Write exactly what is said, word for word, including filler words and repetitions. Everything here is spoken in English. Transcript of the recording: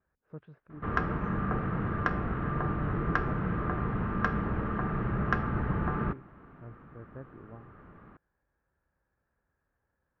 such as food. And the that you want.